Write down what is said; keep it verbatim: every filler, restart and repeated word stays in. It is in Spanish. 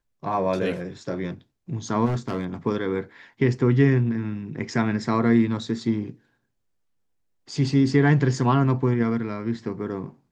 Ah, Sí. vale, está bien. Un sábado está bien, la podré ver. Que estoy en, en exámenes ahora y no sé si, si, si, si era entre semana no podría haberla visto, pero